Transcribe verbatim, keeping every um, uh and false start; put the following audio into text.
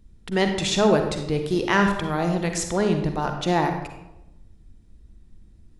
Meant to show it to Dickie after I had explained about Jack.